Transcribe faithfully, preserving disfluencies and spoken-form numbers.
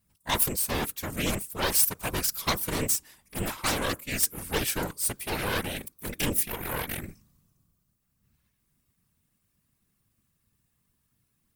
often serve to reinforce the public's confidence in the hierarchies of racial superiority and inferiority.